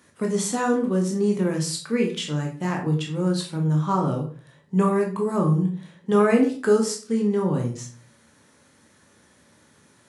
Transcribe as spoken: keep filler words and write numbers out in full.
For the sound was neither a screech like that which rose from the hollow, nor a groan, nor any ghostly noise.